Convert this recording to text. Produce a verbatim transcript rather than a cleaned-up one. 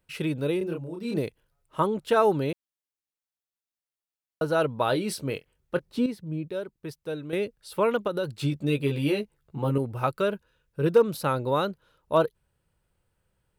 श्री नरेन्द्र मोदी ने हंग्चाओ में दो हजार बाईस में पच्चीस मीटर पिस्टल में स्वर्ण पदक जीतने के लिए मनु भाकर, रिदम सांगवान और